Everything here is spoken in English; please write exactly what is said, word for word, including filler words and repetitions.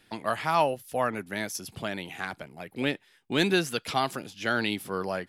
or how far in advance does planning happen? Like when when does the conference journey for like